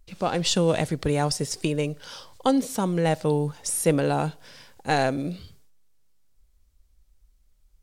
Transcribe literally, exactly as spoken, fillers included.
But I'm sure everybody else is feeling on some level similar. Um,